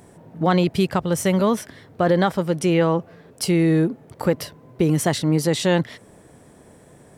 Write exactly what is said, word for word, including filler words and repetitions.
one E P, couple of singles, but enough of a deal to quit being a session musician.